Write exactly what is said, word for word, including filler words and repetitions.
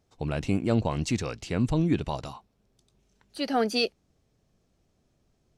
我们来听央广记者田方玉的报道。据统计，